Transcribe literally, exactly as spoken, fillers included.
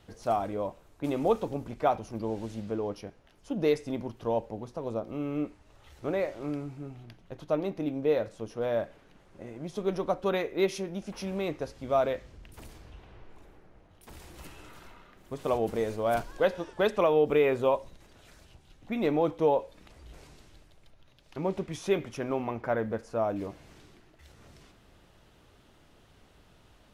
l'avversario, quindi è molto complicato su un gioco così veloce. Su Destiny purtroppo questa cosa mm, non è, mm, è totalmente l'inverso, cioè eh, visto che il giocatore riesce difficilmente a schivare. Questo l'avevo preso, eh questo, questo l'avevo preso, quindi è molto è molto più semplice non mancare il bersaglio.